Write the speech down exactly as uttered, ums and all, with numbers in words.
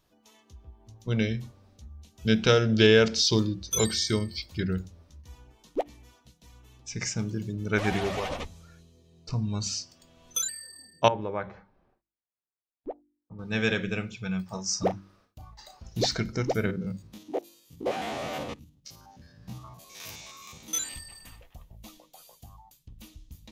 Bu ne? Metal Layered Solid aksiyon figürü. seksen bir bin lira veriyor bana. Utanmaz. Abla bak. Ama ne verebilirim ki ben en fazla sana? yüz kırk dört verebilirim.